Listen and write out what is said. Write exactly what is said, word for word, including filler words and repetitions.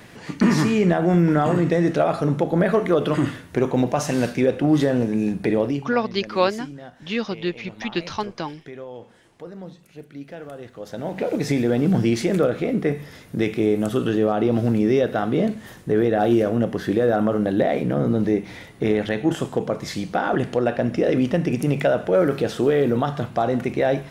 Y sí, en algún, algún intendente trabajan un poco mejor que otros, pero como pasa en la actividad tuya, en el periodismo. Chlordécone dure depuis plus de trente ans. Podemos replicar varias cosas, ¿no? Claro que sí, le venimos diciendo a la gente de que nosotros llevaríamos una idea también de ver ahí una posibilidad de armar una ley, ¿no? Donde eh, recursos coparticipables por la cantidad de habitantes que tiene cada pueblo, que a su vez lo más transparente que hay